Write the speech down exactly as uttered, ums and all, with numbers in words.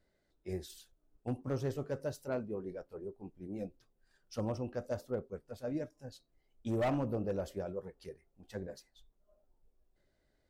es un proceso catastral de obligatorio cumplimiento. Somos un catastro de puertas abiertas y vamos donde la ciudad lo requiere. Muchas gracias.